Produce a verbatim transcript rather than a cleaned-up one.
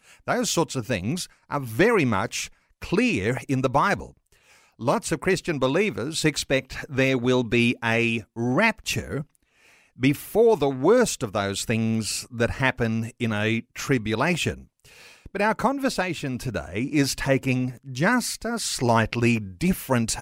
Those sorts of things are very much clear in the Bible. Lots of Christian believers expect there will be a rapture before the worst of those things that happen in a tribulation. But our conversation today is taking just a slightly different